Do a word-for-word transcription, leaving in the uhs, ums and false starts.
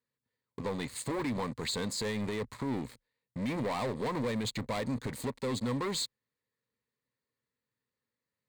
with only forty-one percent saying they approve. Meanwhile, one way Mister Biden could flip those numbers